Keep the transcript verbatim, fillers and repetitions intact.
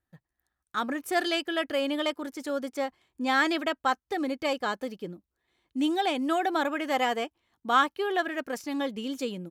അമൃത്സറിലേക്കുള്ള ട്രെയിനുകളെക്കുറിച്ച് ചോദിച്ച് ഞാൻ ഇവിടെ പത്ത് മിനിറ്റായി കാത്തിരിക്കുന്നു. നിങ്ങൾ എന്നോട് മറുപടി തരാതെ ബാക്കിയുള്ളവരുടെ പ്രശ്നങ്ങൾ ഡീൽ ചെയ്യുന്നു.